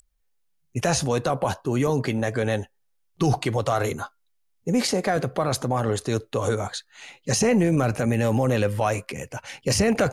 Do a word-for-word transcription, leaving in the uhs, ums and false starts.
niin tässä voi tapahtua jonkinnäköinen tuhkimotarina. Niin miksi ei käytä parasta mahdollista juttua hyväksi? Ja sen ymmärtäminen on monelle vaikeaa. Ja sen takia